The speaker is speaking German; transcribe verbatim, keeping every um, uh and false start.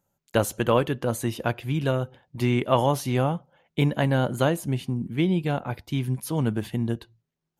Das bedeutet, dass sich Aquila de Arroscia in einer seismisch weniger aktiven Zone befindet.